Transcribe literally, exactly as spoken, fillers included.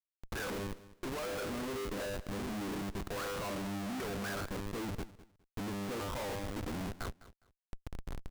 it wasn't really that movie before I saw the real manifestation. It was so called.